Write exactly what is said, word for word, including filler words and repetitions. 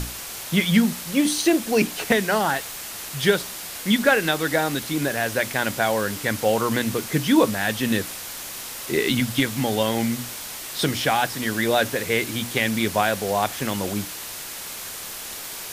You you you simply cannot just. You've got another guy on the team that has that kind of power in Kemp Alderman, but could you imagine if you give Malone some shots and you realize that he, he can be a viable option on the week?